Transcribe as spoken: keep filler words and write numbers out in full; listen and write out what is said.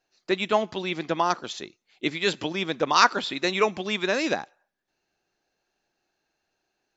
then you don't believe in democracy. If you just believe in democracy, then you don't believe in any of that.